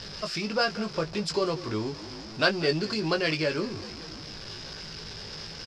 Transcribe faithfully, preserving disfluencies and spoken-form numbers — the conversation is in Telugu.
ఫీడ్బ్యాక్ను పట్టించుకోనప్పుడు నన్ను ఎందుకు ఇమ్మని అడిగారు?